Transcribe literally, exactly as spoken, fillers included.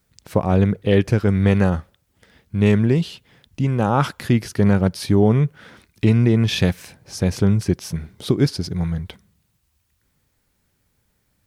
vor allem ältere Männer, nämlich die Nachkriegsgeneration in den Chefsesseln sitzen. So ist es im Moment.